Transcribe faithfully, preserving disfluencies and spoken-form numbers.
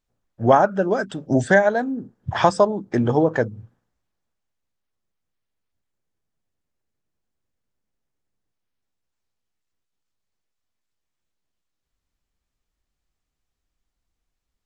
وعدى الوقت وفعلا حصل اللي هو كاتبه.